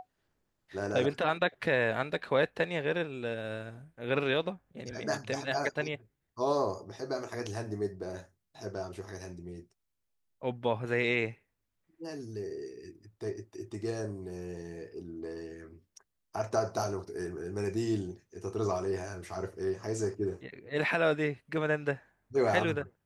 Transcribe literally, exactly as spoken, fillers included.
لا لا طيب لا. انت عندك عندك هوايات تانية غير ال غير الرياضة، يعني م- بحب بتعمل اي حاجة بحب تانية؟ اه بحب اعمل حاجات الهاند ميد بقى، بحب اعمل شويه حاجات هاند ميد. اوبا، زي ايه؟ لا ال- الت- الت- التيجان، آه، ال- عارف بتاع بتاع المناديل تطرز عليها، مش عارف ايه، حاجه زي كده. ايه الحلاوة دي، الجمدان ده؟ ايوه يا حلو عم. ده.